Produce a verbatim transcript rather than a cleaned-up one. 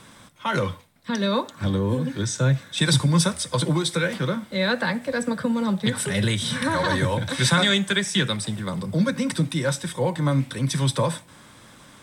Hallo. Hallo. Hallo, grüß euch. Schön, dass ihr gekommen seid, aus Oberösterreich, oder? Ja, danke, dass wir kommen haben dürfen. Ja, freilich. Aber ja. Wir sind ja interessiert am Singlewandern. Unbedingt. Und die erste Frage, man drängt sich fast auf.